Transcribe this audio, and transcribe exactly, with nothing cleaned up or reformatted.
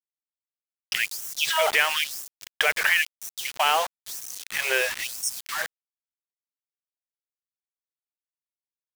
Scroll down. Do I have to create a file in the